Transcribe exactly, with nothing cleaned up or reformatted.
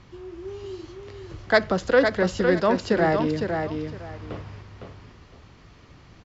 как построить как красивый построить дом в террарии